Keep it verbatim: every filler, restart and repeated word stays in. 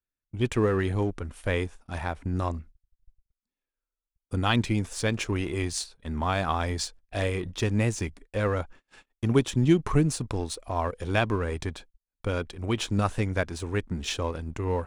Literary hope and faith I have none. The nineteenth century is, in my eyes, a genesic era, in which new principles are elaborated, but in which nothing that is written shall endure.